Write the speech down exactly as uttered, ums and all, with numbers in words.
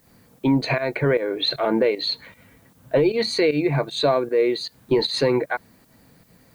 entire careers on this. And you say you have solved this in sync.